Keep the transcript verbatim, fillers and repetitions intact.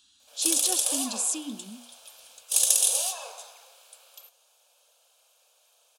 She's just been to see me.